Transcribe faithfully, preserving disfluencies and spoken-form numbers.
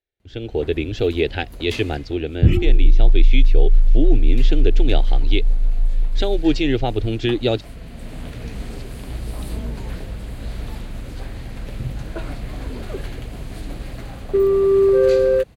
生活的零售业态也是满足人们便利消费需求、服务民生的重要行业。商务部近日发布通知，要求